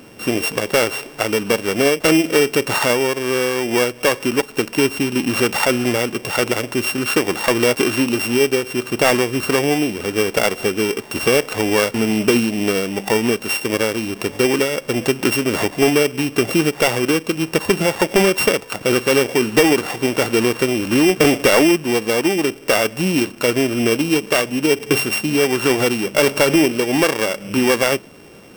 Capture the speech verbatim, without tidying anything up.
في سبعة عشر على البرلمان أن تتحاور وتعطي الوقت الكافي لإيجاد حل مع الاتحاد العام للشغل حول تأجيل الزيادة في قطاع الوظيفة العمومية. هذا تعرف هذا اتفاق هو من بين مقومات استمرارية الدولة أن تلتزم الحكومة بتنفيذ التعهدات اللي تأخذها حكومات سابقة. هذا كلام نقول دور الحكومة المتحدة الوطنية اليوم أن تعود وضرورة تعديل قانون المالية تعديلات أساسية وجوهرية. القانون لو مر بوضع